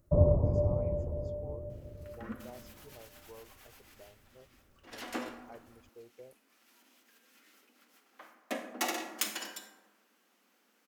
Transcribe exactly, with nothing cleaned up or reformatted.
Aside from sport, Montlaski has worked as a banker and an administrator.